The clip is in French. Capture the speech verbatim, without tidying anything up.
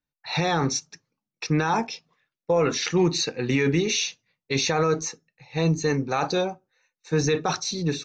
Ernst Knack, Paul Schultze-Liebig et Charlotte Heinzenblätter faisaient partie de son